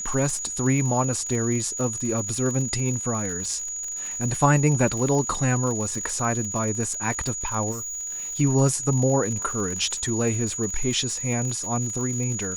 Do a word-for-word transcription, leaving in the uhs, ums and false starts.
pressed three monasteries of the Observantine friars, and finding that little clamor was excited by this act of power, he was the more encouraged to lay his rapacious hands on the remainder,